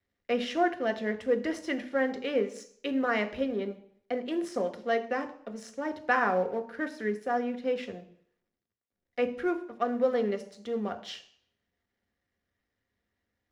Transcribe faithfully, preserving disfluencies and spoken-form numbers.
A short letter to a distant friend is, in my opinion, an insult like that of a slight bow or cursory salutation, a proof of unwillingness to do much.